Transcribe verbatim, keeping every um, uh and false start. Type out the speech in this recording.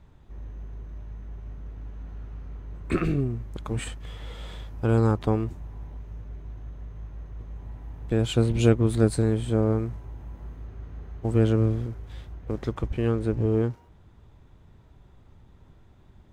Jakąś Renatą. Pierwsze z brzegu zlecenie wziąłem. Mówię, żeby tylko pieniądze były.